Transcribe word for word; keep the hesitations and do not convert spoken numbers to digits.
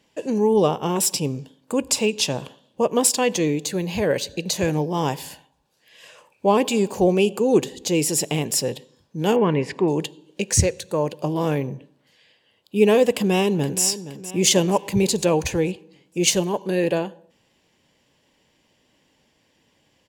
A certain ruler asked him, "Good teacher, what must I do to inherit eternal life?" "Why do you call me good?" Jesus answered. "No one is good except God alone. You know the commandments. commandments. You shall not commit adultery. You shall not murder.